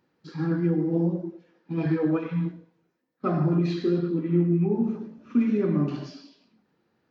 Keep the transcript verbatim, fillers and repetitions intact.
Have your will, have your way. Come, Holy Spirit, will you move freely among us?